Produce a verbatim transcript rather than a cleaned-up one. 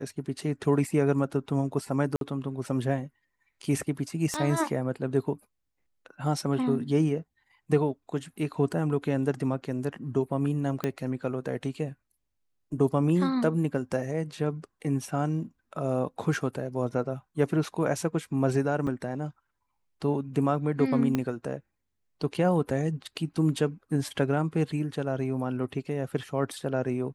इसके पीछे थोड़ी सी अगर मतलब तुम हमको समय दो तो हम तुमको समझाएं कि इसके पीछे की साइंस हाँ क्या है, मतलब देखो। हाँ समझ लो, हाँ यही है। देखो कुछ एक होता है हम लोग के अंदर, दिमाग के अंदर डोपामीन नाम का एक केमिकल होता है, ठीक है। डोपामीन तब हाँ निकलता है जब इंसान अ, खुश होता है बहुत ज्यादा, या फिर उसको ऐसा कुछ मजेदार मिलता है ना, तो दिमाग में डोपामीन हम्म निकलता है। तो क्या होता है कि तुम जब इंस्टाग्राम पे रील चला रही हो मान लो, ठीक है, या फिर शॉर्ट्स चला रही हो,